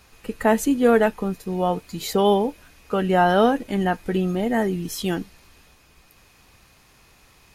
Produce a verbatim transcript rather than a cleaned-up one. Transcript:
que casi llora con su bautizó goleador en la Primera División.